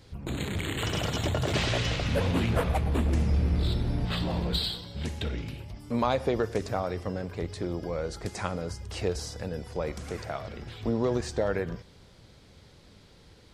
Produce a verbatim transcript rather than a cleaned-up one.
Flawless victory. My favorite fatality from M K two was Kitana's kiss and inflate fatality. We really started